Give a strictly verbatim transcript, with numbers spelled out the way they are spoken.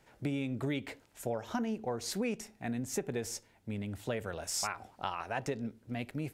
being Greek for honey or sweet, and insipidus meaning flavorless. Wow, ah, that didn't make me